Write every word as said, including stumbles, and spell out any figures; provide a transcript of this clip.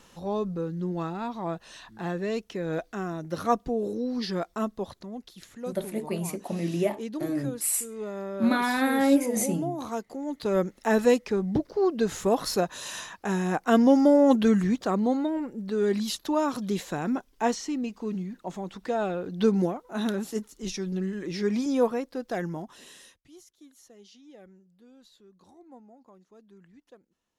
robe noire avec euh, un drapeau rouge important qui flotte Tanta au frequência, vent. Como eu lia Et donc euh, antes. ce, euh, Mas, ce, ce assim, roman raconte euh, avec beaucoup de force euh, un moment de lutte, un moment de l'histoire des femmes assez méconnu, enfin en tout cas de moi, c'est, je, ne- je l'ignorais totalement, puisqu'il s'agit euh, de ce grand moment, encore une fois, de lutte